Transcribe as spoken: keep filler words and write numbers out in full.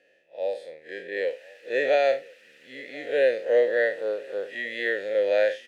Awesome, good deal. Levi, you, you've been in the program for, for a few years. I know last